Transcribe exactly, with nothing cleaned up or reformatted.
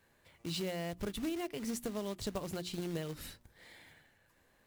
že proč by jinak existovalo třeba označení MILF?